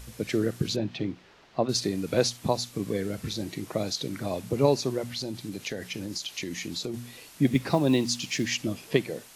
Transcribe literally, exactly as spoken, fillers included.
that you're representing, obviously in the best possible way, representing Christ and God, but also representing the church and institution. So you become an institutional figure.